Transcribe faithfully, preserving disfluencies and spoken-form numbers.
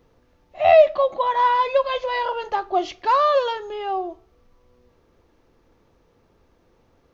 Ei, com caralho, o gajo vai arrebentar com a escala, meu.